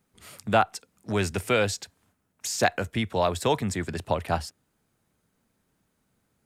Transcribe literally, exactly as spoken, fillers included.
That was the first set of people I was talking to for this podcast.